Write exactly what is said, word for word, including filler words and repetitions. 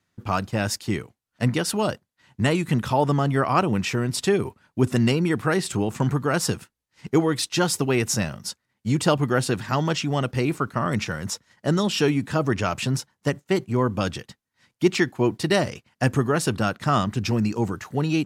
podcast queue. And guess what? Now you can call them on your auto insurance too with the Name Your Price tool from Progressive. It works just the way it sounds. You tell Progressive how much you want to pay for car insurance, and they'll show you coverage options that fit your budget. Get your quote today at progressive dot com to join the over twenty-eight